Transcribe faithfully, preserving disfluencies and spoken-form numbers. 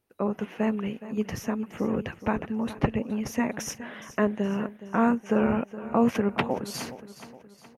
of the family eat some fruit, but mostly insects and other arthropods.